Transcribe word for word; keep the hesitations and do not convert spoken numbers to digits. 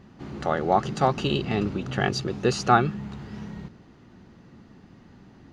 toy walkie-talkie, and we transmit this time.